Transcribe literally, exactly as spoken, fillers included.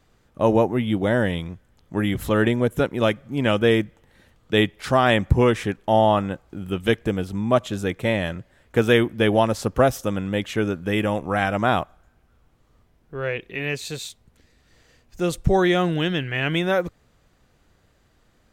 oh, what were you wearing? Were you flirting with them? Like, you know, they they try and push it on the victim as much as they can because they, they want to suppress them and make sure that they don't rat them out. Right, and it's just those poor young women, man. I mean, that